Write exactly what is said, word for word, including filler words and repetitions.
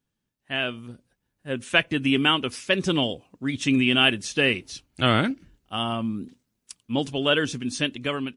have affected the amount of fentanyl reaching the United States. All right. Um, multiple letters have been sent to government